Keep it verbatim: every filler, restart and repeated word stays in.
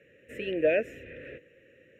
fingers